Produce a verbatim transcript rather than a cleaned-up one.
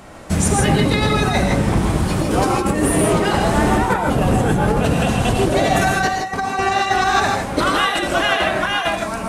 What did you do with it?